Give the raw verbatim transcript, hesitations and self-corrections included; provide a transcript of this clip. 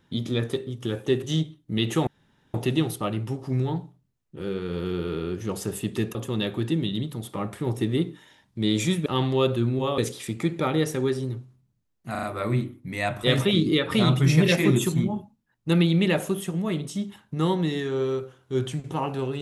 Il te l'a peut- il te l'a peut-être dit, mais tu vois, en T D, on se parlait beaucoup moins. Euh, genre, ça fait peut-être un tu vois, on est à côté, mais limite, on se parle plus en T D. Mais juste un mois, deux mois, parce qu'il fait que de parler à sa voisine. Ah bah oui, mais Et après, après, il, et après, c'est un il, peu il met la cherché faute sur aussi. moi. Non, mais il met la faute sur moi. Il me dit, non, mais euh, euh, tu me parles de rien.